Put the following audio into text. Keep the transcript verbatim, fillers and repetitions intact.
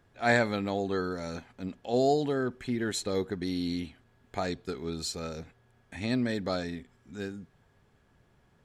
I have an older, uh, an older Peter Stokkebye pipe that was uh, handmade by the